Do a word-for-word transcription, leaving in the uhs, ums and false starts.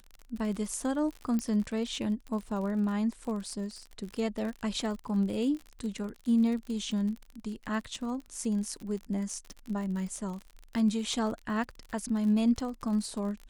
By the subtle concentration of our mind forces together, I shall convey to your inner vision the actual scenes witnessed by myself, and you shall act as my mental consort